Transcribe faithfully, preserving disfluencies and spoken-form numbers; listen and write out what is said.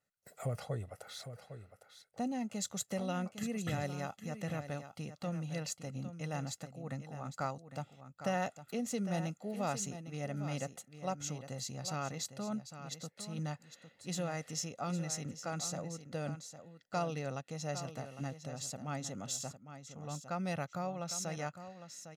ovat hoivata, ovat hoivata. Tänään keskustellaan kirjailija ja terapeutti Tommi Helstedin elämästä kuuden kuvan kautta. Tämä ensimmäinen kuvasi viedä meidät lapsuuteesi ja saaristoon. Istut siinä isoäitisi Agnesin kanssa Uuttöön kallioilla kesäiseltä näyttävässä maisemassa. Sulla on kamera kaulassa ja